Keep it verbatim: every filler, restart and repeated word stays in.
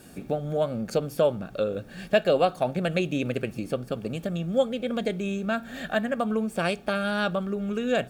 สีม่วงๆส้มๆอ่ะเออถ้าเกิดว่าของที่มันไม่ดีมันจะเป็นสีส้มๆแต่นี่ถ้ามีม่วงนิดๆมันจะดีมากอันนั้นบำรุงสายตาบำรุงเลือด